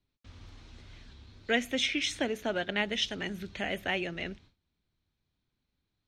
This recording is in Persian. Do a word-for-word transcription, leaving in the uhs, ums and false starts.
راستش هیچ سالی سابقه نداشته من زودتر از ایام